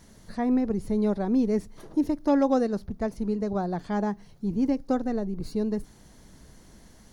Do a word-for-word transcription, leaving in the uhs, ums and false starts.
Jaime Briceño Ramírez, infectólogo del Hospital Civil de Guadalajara y director de la División de